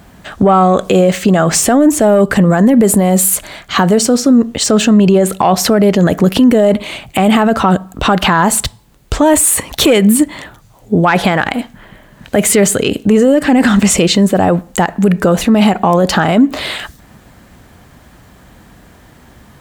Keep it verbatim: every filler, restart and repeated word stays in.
Well, if, you know, so-and-so can run their business, have their social social medias all sorted and like looking good, and have a co- podcast plus kids, why can't I? Like, seriously, these are the kind of conversations that I that would go through my head all the time.